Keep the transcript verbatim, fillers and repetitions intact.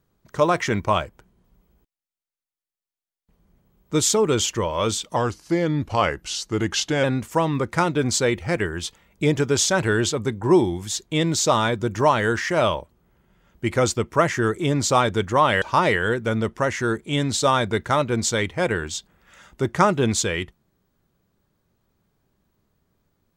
Collection pipe. The soda straws are thin pipes that extend from the condensate headers into the centers of the grooves inside the dryer shell. Because the pressure inside the dryer is higher than the pressure inside the condensate headers, the condensate